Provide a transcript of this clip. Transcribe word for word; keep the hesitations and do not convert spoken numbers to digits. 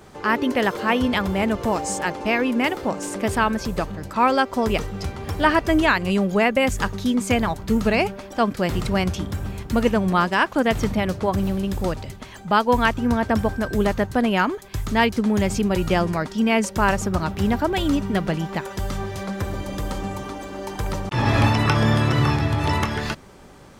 Ating talakayin ang menopause at perimenopause kasama si Doctor Carla Colliat. Lahat ng yan ngayong Huwebes, fifteen ng Oktubre, taong twenty twenty. Magandang umaga, Claudette Centeno po ang inyong lingkod. Bago ang ating mga tampok na ulat at panayam, narito muna si Maridel Martinez para sa mga pinakamainit na balita.